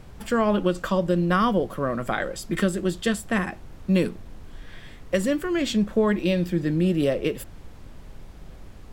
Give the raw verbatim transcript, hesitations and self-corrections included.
After all, it was called the novel coronavirus because it was just that, new. As information poured in through the media, it